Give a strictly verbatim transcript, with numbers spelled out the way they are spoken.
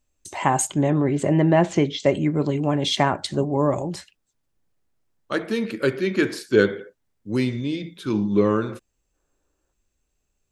past memories and the message that you really want to shout to the world? I think I think it's that we need to learn